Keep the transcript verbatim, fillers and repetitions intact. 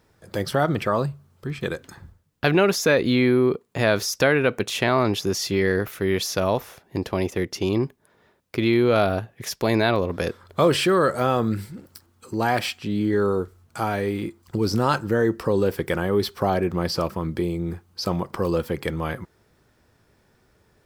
Thanks for having me, Charlie. Appreciate it. I've noticed that you have started up a challenge this year for yourself in twenty thirteen. Could you uh, explain that a little bit? Oh, sure. Um, last year, I was not very prolific, and I always prided myself on being somewhat prolific in my